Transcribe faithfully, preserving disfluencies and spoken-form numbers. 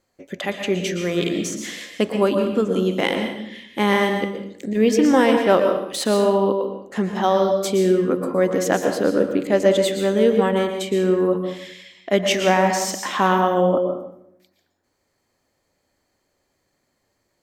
protect your dreams, like what you believe in. And the reason why I felt so compelled to record this episode was because I just really wanted to address how